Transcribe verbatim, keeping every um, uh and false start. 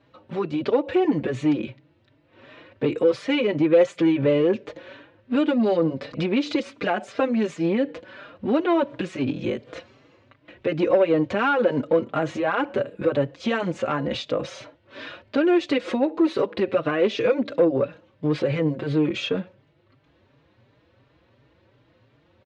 wo die drop hin besie. Bei Osse in die westliche Welt wird der Mond die wichtigste Platz vermisiert, wo Nord besieht. Bei die Orientalen und Asiaten wird das ganz anders. Da löst der Fokus auf den Bereich um die Ohren, wo sie hin besuchen.